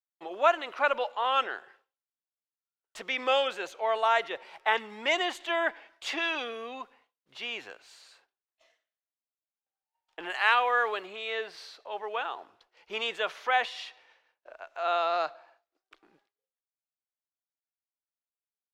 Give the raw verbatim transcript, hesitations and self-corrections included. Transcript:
Well, what an incredible honor to be Moses or Elijah and minister to Jesus in an hour when he is overwhelmed. He needs a fresh uh,